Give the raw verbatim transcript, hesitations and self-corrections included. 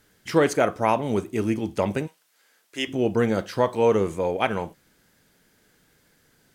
Detroit's got a problem with illegal dumping. People will bring a truckload of, oh, I don't know,